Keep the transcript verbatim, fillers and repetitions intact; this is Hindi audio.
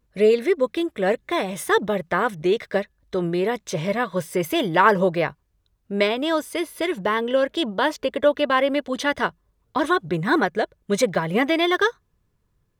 रेलवे बुकिंग क्लर्क का ऐसा बर्ताव देखकर तो मेरा चेहरा गुस्से से लाल हो गया। मैंने उससे सिर्फ बैंगलोर की बस टिकटों के बारे में पूछा था और वह बिना मतलब मुझे गालियाँ देने लगा।